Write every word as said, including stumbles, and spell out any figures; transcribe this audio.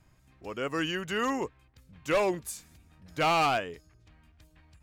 Whatever you do, don't die!